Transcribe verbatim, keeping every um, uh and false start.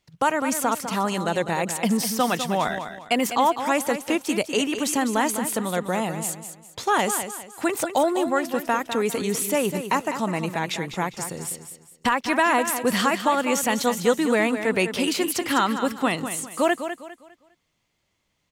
buttery soft Italian leather bags, and so much more. And is all priced at fifty to eighty percent less than similar brands. Plus, Quince only works with factories that use safe and ethical manufacturing practices. Pack your bags with high-quality essentials you'll be wearing for vacations to come with Quince. Go to